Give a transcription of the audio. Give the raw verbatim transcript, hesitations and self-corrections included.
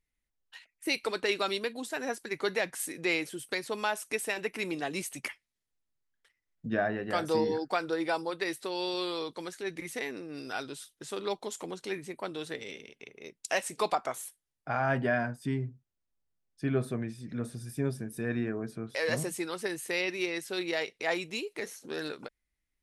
Sí, como te digo, a mí me gustan esas películas de, acc- de suspenso más que sean de criminalística. Ya, ya, ya, sí. Cuando, cuando digamos de esto, ¿cómo es que les dicen a los, esos locos? ¿Cómo es que les dicen cuando se, eh, ah, psicópatas? Ah, ya, sí. Sí, los homici- los asesinos en serie o esos, Eh, ¿no? Asesinos en serie, eso, y I- ID, que es